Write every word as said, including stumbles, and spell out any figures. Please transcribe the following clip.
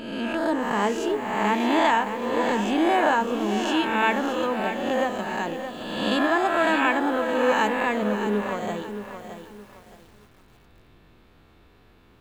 ఈకను కాల్చి దాని మీద జిల్లేడు ఆకును ఉంచి మడమతో గట్టిగా తొక్కాలి. దీనివల్ల కూడా మడమ నొప్పులు, అరికాళ్ళ నొప్పులు పోతాయి.